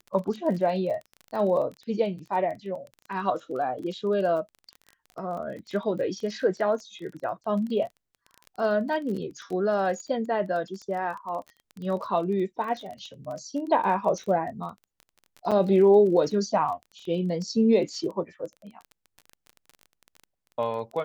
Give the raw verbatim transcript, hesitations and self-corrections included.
呃不是很专业，但我推荐你发展这种爱好出来，也是为了呃之后的一些社交其实比较方便。呃，那你除了现在的这些爱好，你有考虑发展什么新的爱好出来吗？呃，比如我就想学一门新乐器，或者说怎么样？呃，关